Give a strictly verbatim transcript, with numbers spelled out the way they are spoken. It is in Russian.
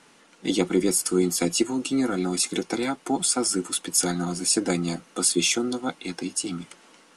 Я приветствую инициативу Генерального секретаря по созыву специального заседания, посвященного этой теме.